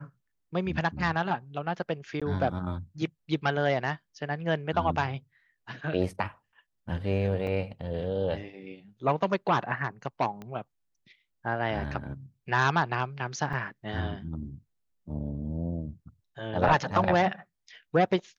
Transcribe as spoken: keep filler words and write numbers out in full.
ไม่มีพนักงานแล้วล่ะเราน่าจะเป็นฟิลอ่แบบาหยิบหยิบมาเลยอะนะฉะนั้นเงินไม่ต้องเอาไป อ่าฟรีสตักโอเคโอเคเออเออเราต้องไปกวาดอาหารกระป๋องแบบอะไรอ่ะกับอ่าน้ำอ่ะน้ำน้ำสะอาดเอออ่าอืมโอ้เออแล้วอาจจะแล้วแบบถ้าแบบต้องแวะแวะไป